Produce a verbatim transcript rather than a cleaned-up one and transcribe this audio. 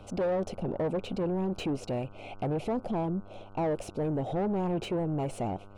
Doyle to come over to dinner on Tuesday, and if he'll come, I'll explain the whole matter to him myself.